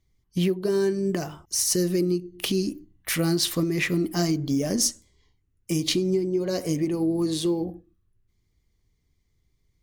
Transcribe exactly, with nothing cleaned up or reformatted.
Uganda seven Key Transformation Ideas, ekinnyonnyola ebirowoozo